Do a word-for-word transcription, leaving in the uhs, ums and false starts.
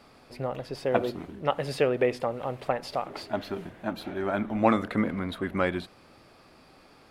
It's not necessarily absolutely. not necessarily based on, on plant stocks. Absolutely, absolutely. And one of the commitments we've made is